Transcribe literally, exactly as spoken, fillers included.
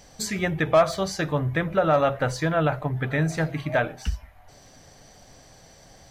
un siguiente paso se contempla la adaptación a las competencias digitales.